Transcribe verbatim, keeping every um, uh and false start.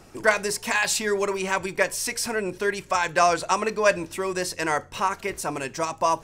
Grab this cash here. What do we have? We've got six hundred thirty-five dollars. I'm going to go ahead and throw this in our pockets. I'm going to drop off